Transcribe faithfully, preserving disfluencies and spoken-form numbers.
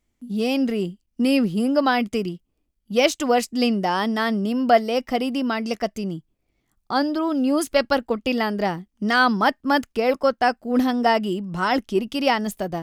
ಏನ್ರಿ ನೀವ್ ಹಿಂಗ್ ಮಾಡ್ತೀರಿ, ಎಷ್ಟ್ ವರ್ಷದ್ಲಿಂದ ನಾ ನಿಮ್ ಬಲ್ಲೇ ಖರೀದಿ ಮಾಡ್ಲಿಕತ್ತೀನಿ, ಅಂದ್ರೂ ನ್ಯೂಸ್ ಪೇಪರ್ ಕೊಟ್ಟಿಲ್ಲಂದ್ರ ನಾ ಮತ್ ಮತ್ ಕೇಳ್ಕೋತ ಕೂಡ್ಹಂಗಾಗಿ ಭಾಳ ಕಿರಿಕಿರಿ ಅನಸ್ತದ.